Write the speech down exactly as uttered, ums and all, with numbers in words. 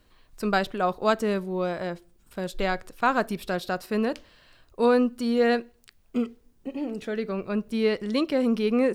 zum Beispiel auch Orte, wo äh, verstärkt Fahrraddiebstahl stattfindet. Und die, äh, Entschuldigung, und die Linke hingegen